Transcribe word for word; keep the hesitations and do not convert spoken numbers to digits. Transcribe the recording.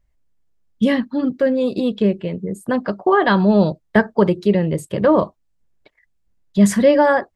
いや、本当にいい経験です。なんかコアラも抱っこできるんですけど、いや、それが